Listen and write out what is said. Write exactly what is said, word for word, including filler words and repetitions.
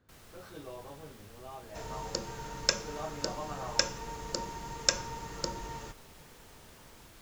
ก็คือโลก็พูดอย่างนี้ทุกรอบแล้วคือรอบนี้เราก็มาลอง